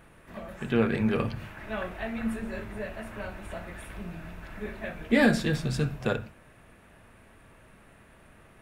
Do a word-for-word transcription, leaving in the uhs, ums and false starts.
Duolingo. No, I mean the, the, the Esperanto suffix in. Do you have it? Yes, yes, I said that.